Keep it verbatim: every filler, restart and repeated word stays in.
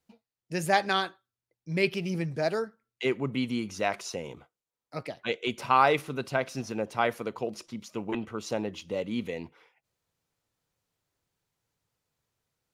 does that not make it even better? It would be the exact same. Okay. A, a tie for the Texans and a tie for the Colts keeps the win percentage dead even.